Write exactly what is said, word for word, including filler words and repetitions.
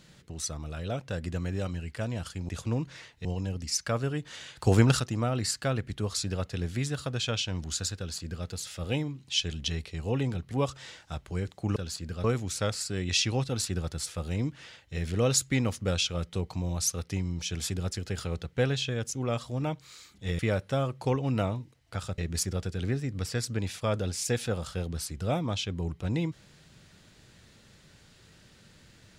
פורסם הלילה, תאגיד המדיה האמריקני, האחים תכנון, וורנר דיסקאברי, קרובים לחתימה על עסקה לפיתוח סדרת טלוויזיה חדשה שמבוססת על סדרת הספרים של ג'יי קיי רולינג. על פיתוח הפרויקט כולו על סדרת לא מבוסס ישירות על סדרת הספרים, ולא על ספין-אוף בהשראתו כמו הסרטים של סדרת סרטי חיות הפלא שיצאו לאחרונה. לפי האתר, כל עונה, ככה בסדרת הטלוויזיה, התבסס בנפרד על ספר אחר בסדרה, מה שבאולפנים